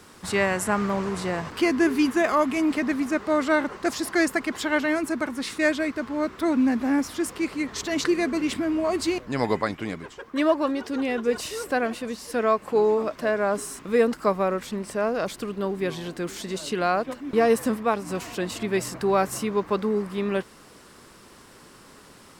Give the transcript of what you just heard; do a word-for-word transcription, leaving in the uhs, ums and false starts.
gdzie za mną ludzie. Kiedy widzę ogień, kiedy widzę pożar, to wszystko jest takie przerażające, bardzo świeże i to było trudne dla nas wszystkich i szczęśliwie byliśmy młodzi. Nie mogła pani tu nie być? Nie mogło mnie tu nie być. Staram się być co roku. Teraz wyjątkowa rocznica, aż trudno uwierzyć, że to już trzydzieści lat. Ja jestem w bardzo szczęśliwej sytuacji, bo po długim